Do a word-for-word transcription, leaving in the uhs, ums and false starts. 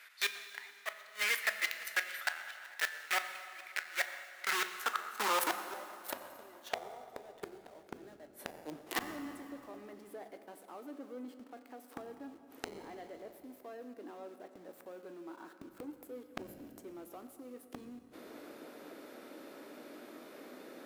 Etwas außergewöhnlichen Podcast-Folge, in einer der letzten Folgen, genauer gesagt in der Folge Nummer achtundfünfzig, wo es um das Thema Sonstiges ging.